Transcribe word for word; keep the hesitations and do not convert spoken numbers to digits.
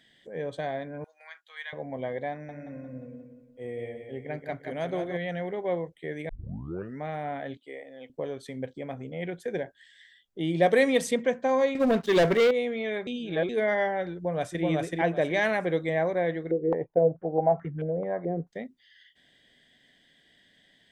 Eh, o sea, en algún momento era como la gran, eh, el gran campeonato que había en Europa, porque digamos, el, más, el que, en el cual se invertía más dinero, etcétera. Y la Premier siempre ha estado ahí como entre la Premier y la Liga, bueno, la serie, bueno, la serie italiana, pero que ahora yo creo que está un poco más disminuida que antes.